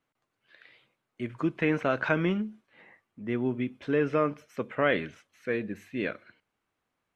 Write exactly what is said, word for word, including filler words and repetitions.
"If good things are coming, they will be pleasant surprises," said the seer.